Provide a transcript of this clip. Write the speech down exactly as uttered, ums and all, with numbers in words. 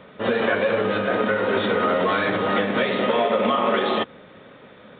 I think I've ever been that nervous in my life. In baseball, democracy.